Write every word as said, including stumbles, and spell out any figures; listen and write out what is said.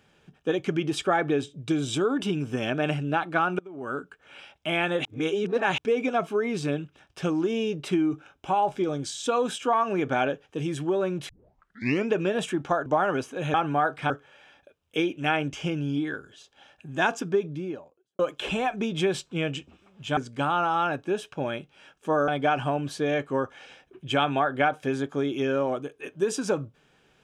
that it could be described as deserting them and had not gone to the work. And it may have been a big enough reason to lead to Paul feeling so strongly about it that he's willing to end a ministry part Barnabas that had on Mark eight, nine, ten years. That's a big deal. So it can't be just, you know, John's gone on at this point for I got homesick or John Mark got physically ill. This is a